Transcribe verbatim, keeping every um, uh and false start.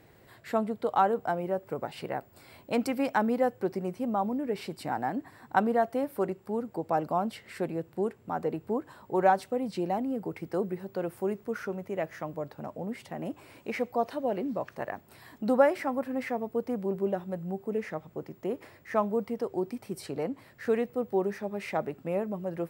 সংযুক্ত আরব আমিরাত প্রবাসীরা। এনটিভি আমিরাত প্রতিনিধি মামুনুর রশিদ জানান, আমিরাতে ফরিদপুর, গোপালগঞ্জ, শরীয়তপুর, মাদারীপুর ও রাজবাড়ী জেলা নিয়ে গঠিত বৃহত্তর ফরিদপুর সমিতির এক সংবর্ধনা অনুষ্ঠানে এসব কথা বলেন বক্তারা। দুবাই সংগঠনের সভাপতি বুলবুল আহমেদ মুকুলের সভাপতিত্বে সংবর্ধিত অতিথি ছিলেন শরীয়তপুর পৌরসভার সাবেক মেয়র মোহাম্মদ